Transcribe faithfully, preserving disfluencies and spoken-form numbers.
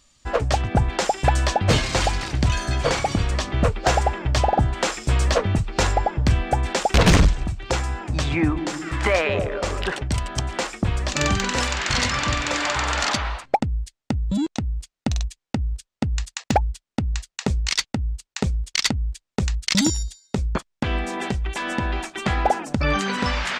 You failed.